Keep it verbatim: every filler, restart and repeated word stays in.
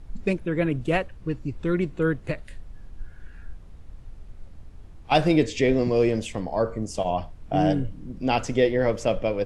think they're going to get with the thirty-third pick? I think it's Jalen Williams from Arkansas. Uh, mm. Not to get your hopes up, but with